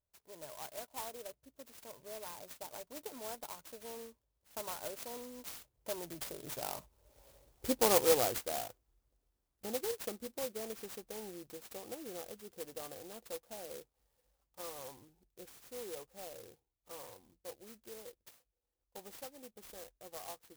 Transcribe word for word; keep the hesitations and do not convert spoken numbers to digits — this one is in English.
you know, our air quality, like, people just don't realize that, like, we get more of the oxygen from our oceans than we do trees, y'all. People don't realize that. And again, some people, again, it's just a thing you just don't know. You're not educated on it, and that's okay. Um, it's truly okay. Um, but we get over seventy percent of our oxygen